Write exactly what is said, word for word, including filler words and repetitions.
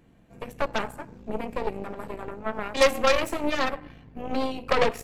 esta taza, miren qué linda, me la regaló mi mamá. Les voy a enseñar mi colección